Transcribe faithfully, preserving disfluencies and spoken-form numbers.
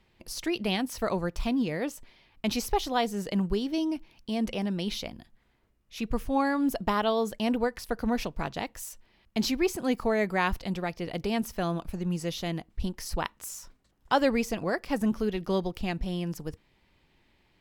street dance for over ten years, and she specializes in waving and animation. She performs, battles, and works for commercial projects, and she recently choreographed and directed a dance film for the musician Pink Sweats. Other recent work has included global campaigns with